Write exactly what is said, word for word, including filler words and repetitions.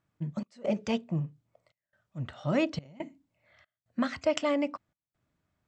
und zu entdecken. Und heute macht der kleine